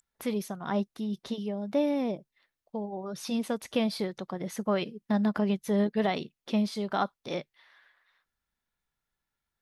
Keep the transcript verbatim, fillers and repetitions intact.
つりその アイティー 企業で、こう、新卒研修とかですごいななかげつぐらい研修があって、